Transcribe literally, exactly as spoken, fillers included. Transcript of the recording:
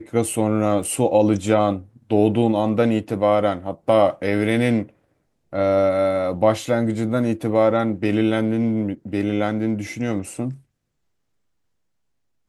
dakika sonra su alacağın, doğduğun andan itibaren, hatta evrenin e, başlangıcından itibaren belirlendiğini, belirlendiğini düşünüyor musun?